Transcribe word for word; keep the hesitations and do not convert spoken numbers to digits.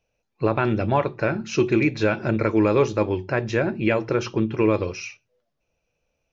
La banda morta s'utilitza en reguladors de voltatge i altres controladors.